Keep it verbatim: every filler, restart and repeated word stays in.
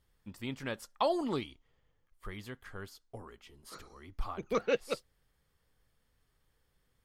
into the internet's only Fraser Curse origin story podcast.